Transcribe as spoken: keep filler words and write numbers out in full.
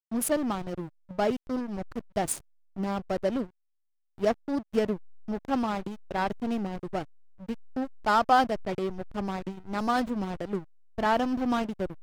ಮುಸಲ್ಮಾನರು ಬೈತುಲ್ ಮುಖದ್ದಸ್ ನ ಬದಲು ಯಹೂದ್ಯರು ಮುಖಮಾಡಿ ಪ್ರಾರ್ಥನೆ ಮಾಡುವ ದಿಕ್ಕು ಕಾಬಾದ ಕಡೆ ಮುಖಮಾಡಿ ನಮಾಜು ಮಾಡಲು ಪ್ರಾರಂಭ ಮಾಡಿದರು.